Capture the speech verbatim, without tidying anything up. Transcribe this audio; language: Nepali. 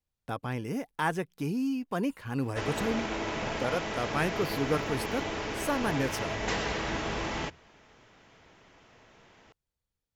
तपाईँले आज केही पनि खानुभएको छैन तर तपाईँको सुगरको स्तर सामान्य छ।